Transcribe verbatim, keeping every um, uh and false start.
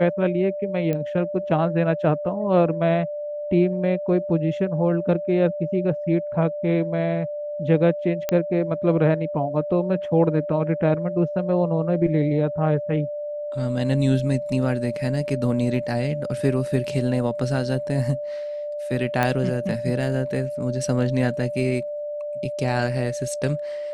फैसला लिया कि मैं यंगस्टर को चांस देना चाहता हूँ और मैं टीम में कोई पोजीशन होल्ड करके या किसी का सीट खा के मैं जगह चेंज करके मतलब रह नहीं पाऊंगा, तो मैं छोड़ देता हूँ रिटायरमेंट। उस समय उन्होंने भी ले लिया था ऐसा ही। हाँ, मैंने न्यूज़ में इतनी बार देखा है ना कि धोनी रिटायर्ड और फिर वो फिर खेलने वापस आ जाते हैं फिर रिटायर हो जाते हैं फिर आ जाते हैं। मुझे समझ नहीं आता कि ये क्या है सिस्टम।